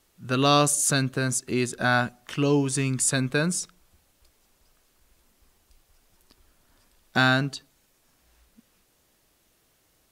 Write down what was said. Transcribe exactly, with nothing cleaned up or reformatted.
The last sentence is a closing sentence, and